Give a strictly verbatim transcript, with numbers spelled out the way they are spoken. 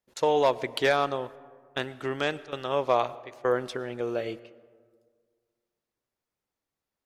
toll of Viggiano and Grumento Nova before entering a lake.